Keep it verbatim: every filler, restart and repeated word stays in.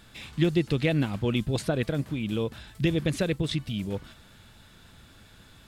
Gli ho detto che a Napoli può stare tranquillo, deve pensare positivo.